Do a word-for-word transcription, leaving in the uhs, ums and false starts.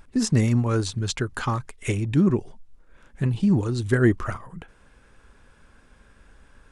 His name was Mister Cock-a-Doodle, and he was very proud.